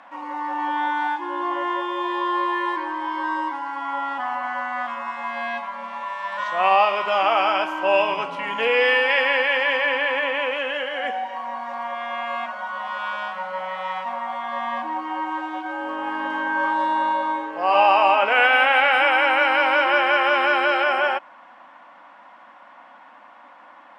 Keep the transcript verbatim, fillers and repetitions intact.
Jardin fortuné,